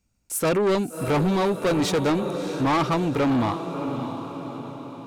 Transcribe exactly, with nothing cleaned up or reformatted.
ಸರ್ವಂ ಬ್ರಹ್ಮೋಪನಿಷದಂ ಮಾಹಂ ಬ್ರಹ್ಮ.